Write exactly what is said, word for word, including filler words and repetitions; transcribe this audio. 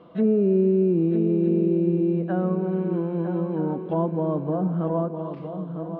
أنقض ظهرك